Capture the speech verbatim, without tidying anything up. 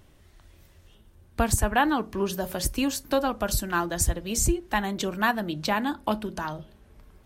Percebran el plus de festius tot el personal de servici tant en jornada mitjana o total.